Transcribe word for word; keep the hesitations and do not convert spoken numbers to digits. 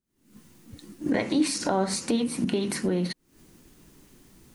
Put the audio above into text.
The East or State Gateway.